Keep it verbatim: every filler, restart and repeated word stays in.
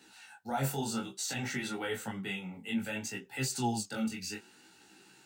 Rifles are centuries away from being invented. Pistols don't exist.